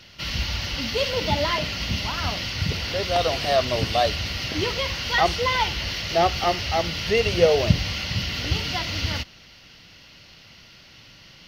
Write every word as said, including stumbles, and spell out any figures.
Give me the light. Wow. Baby, I don't have no light. You get flashlight. No, I'm, I'm, I'm videoing.